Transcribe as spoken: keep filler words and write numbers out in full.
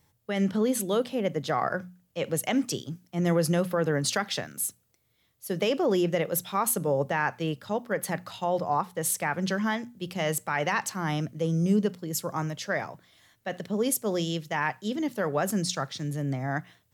When police located the jar, it was empty and there was no further instructions. So they believe that it was possible that the culprits had called off this scavenger hunt because by that time they knew the police were on the trail. But the police believed that even if there was instructions in there,